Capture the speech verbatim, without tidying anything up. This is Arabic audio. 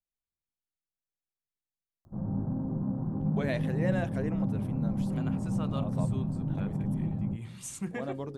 يعني خلينا خلينا معترفين ان انا مش انا حاسسها دارك اصعب سولز بتاعت اندي جيمز. وانا برضه